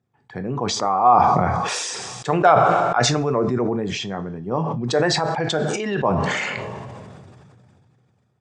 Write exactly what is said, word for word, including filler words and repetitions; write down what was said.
되는 것이다. 정답 아시는 분 어디로 보내주시냐면요. 문자는 샵 팔공공일 번.